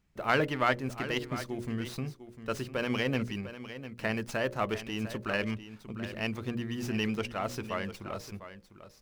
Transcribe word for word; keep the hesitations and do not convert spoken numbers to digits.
mit aller Gewalt ins Gedächtnis rufen müssen, dass ich bei einem Rennen bin, keine Zeit habe stehen zu bleiben und mich einfach in die Wiese neben der Straße fallen zu lassen.